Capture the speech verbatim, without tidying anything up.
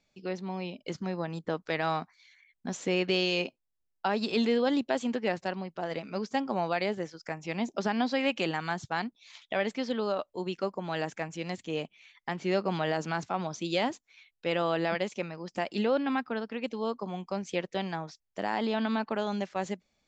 Digo, es muy, es muy bonito, pero no sé, de... Ay, el de Dua Lipa siento que va a estar muy padre. Me gustan como varias de sus canciones. O sea, no soy de que la más fan. La verdad es que yo solo ubico como las canciones que han sido como las más famosillas, pero la verdad es que me gusta. Y luego no me acuerdo, creo que tuvo como un concierto en Australia, o no me acuerdo dónde fue hace